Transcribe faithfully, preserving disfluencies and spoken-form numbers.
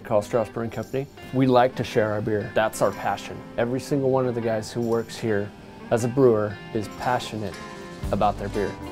Karl Strauss Brewing Company. We like to share our beer. That's our passion. Every single one of the guys who works here as a brewer is passionate about their beer.